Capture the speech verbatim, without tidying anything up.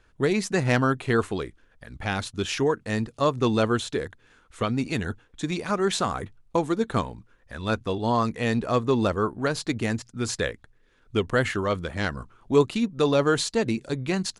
Raise the hammer carefully and pass the short end of the lever stick from the inner to the outer side over the comb and let the long end of the lever rest against the stake. The pressure of the hammer will keep the lever steady against